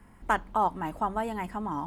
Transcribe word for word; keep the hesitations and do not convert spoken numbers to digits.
ตัดออกหมายความว่ายังไงคะหมอ